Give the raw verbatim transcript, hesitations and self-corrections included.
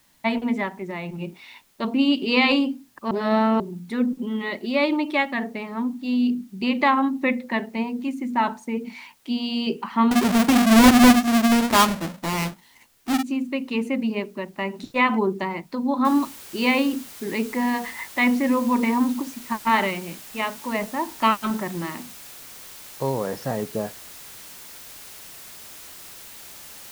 AI में जाके जाएंगे। कभी एआई, जो एआई में क्या करते हैं हम कि डेटा हम फिट करते हैं किस हिसाब से कि हम काम करता है, किस चीज पे कैसे बिहेव करता है, क्या बोलता है, तो वो हम एआई एक टाइप से रोबोट है, हम उसको सिखा रहे हैं कि आपको ऐसा काम करना है। ओ ऐसा है क्या?